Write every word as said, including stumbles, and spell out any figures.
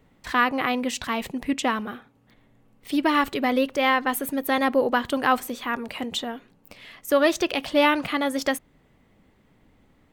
tragen einen gestreiften Pyjama. Fieberhaft überlegt er, was es mit seiner Beobachtung auf sich haben könnte. So richtig erklären kann er sich das